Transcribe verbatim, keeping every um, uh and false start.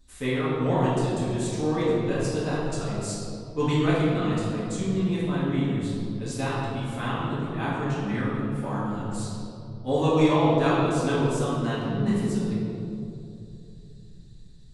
Fare warranted to destroy the best of appetites will be recognized by too many of my readers as that to be found in the average American farmhouse, although we all doubtless know of some magnificent